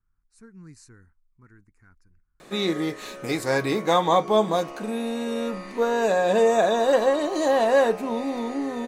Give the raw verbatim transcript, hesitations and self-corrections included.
Certainly, sir, muttered the captain.